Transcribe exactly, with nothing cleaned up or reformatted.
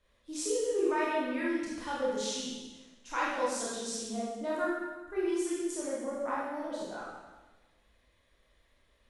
He seemed to be riding merely to cover the sheet, trifles such as he had never previously considered worth writing letters about.